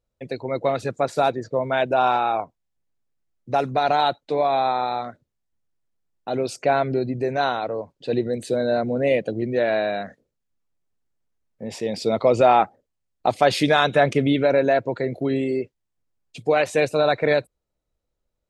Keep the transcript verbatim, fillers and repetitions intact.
come quando si è passati, secondo me, da, dal baratto a- allo scambio di denaro, cioè l'invenzione della moneta, quindi è, nel senso, una cosa affascinante anche vivere l'epoca in cui ci può essere stata la creazione